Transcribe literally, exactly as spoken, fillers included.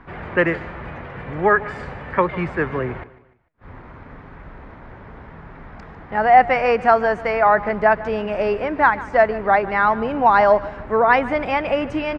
that it works cohesively. Now, the F A A tells us they are conducting an impact study right now. Meanwhile, Verizon and A T and